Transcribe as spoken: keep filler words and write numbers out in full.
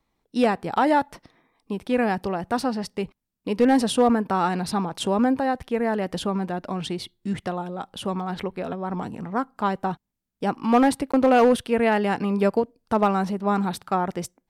iät ja ajat, niitä kirjoja tulee tasaisesti, niitä yleensä suomentaa aina samat suomentajat. Kirjailijat ja suomentajat on siis yhtä lailla suomalaislukijoille varmaankin rakkaita. Ja monesti kun tulee uusi kirjailija, niin joku tavallaan siitä vanhasta kaartista